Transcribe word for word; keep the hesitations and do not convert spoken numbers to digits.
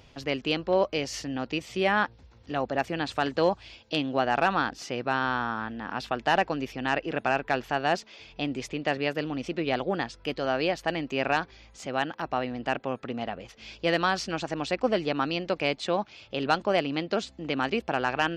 Del tiempo es noticia la operación asfalto en Guadarrama. Se van a asfaltar, acondicionar y reparar calzadas en distintas vías del municipio y algunas que todavía están en tierra se van a pavimentar por primera vez. Y además nos hacemos eco del llamamiento que ha hecho el Banco de Alimentos de Madrid para la gran